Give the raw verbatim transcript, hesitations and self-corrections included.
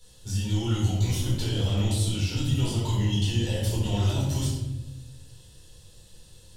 Zino, le gros constructeur, annonce jeudi dans un communiqué être dans l'impossibilité